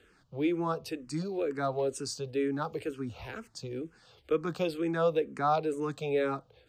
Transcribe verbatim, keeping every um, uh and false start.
We want to do what God wants us to do, not because we have to, but because we know that God is looking out